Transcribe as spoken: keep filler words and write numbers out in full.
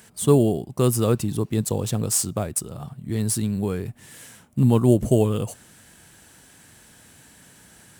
所以我歌词会提说别走得像个失败者啊，原因是因为那么落魄了。